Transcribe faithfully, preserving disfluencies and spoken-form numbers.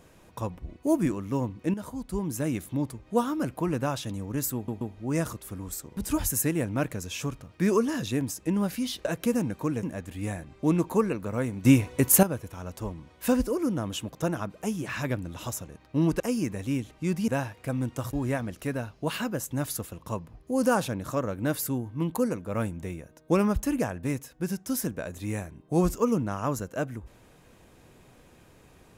قبو، وبيقول لهم ان اخوه توم زيف موته وعمل كل ده عشان يورثه وياخد فلوسه. بتروح سيسيليا لمركز الشرطه، بيقول لها جيمس انه مفيش كده ان كل ادريان وان كل الجرايم دي اتثبتت على توم، فبتقول له انها مش مقتنعه باي حاجه من اللي حصلت ومت اي دليل يدين ده كان من تخوه يعمل كده وحبس نفسه في القبو، وده عشان يخرج نفسه من كل الجرايم ديت. ولما بترجع البيت بتتصل بادريان وبتقول له انها عاوزه تقابله